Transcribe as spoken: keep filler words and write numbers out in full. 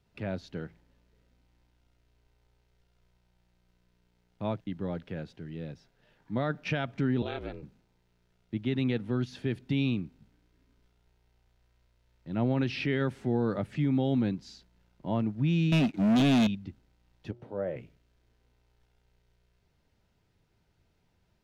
Caster. Hockey broadcaster, yes. Mark chapter eleven, beginning at verse fifteen. And I want to share for a few moments on we need to pray.